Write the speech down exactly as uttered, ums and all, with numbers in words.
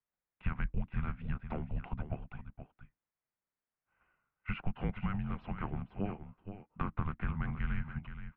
qui avait ôté la vie à des rencontres déportés. Jusqu'au trente mai mille neuf cent quarante-trois, date à laquelle Mengele fut